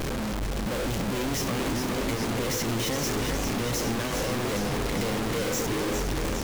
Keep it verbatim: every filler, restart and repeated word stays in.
based on these investigations, there's enough evidence that there's